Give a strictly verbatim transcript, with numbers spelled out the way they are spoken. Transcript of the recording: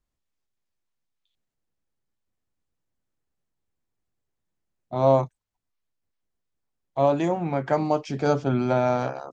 اه اه، ليهم كام ماتش كده في ال-